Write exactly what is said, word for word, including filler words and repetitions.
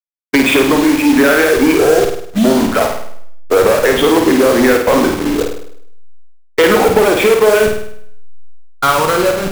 prisión domiciliaria y o multa, ¿verdad? Eso es lo que ya había establecido. En lo que pareció, pues, ahora le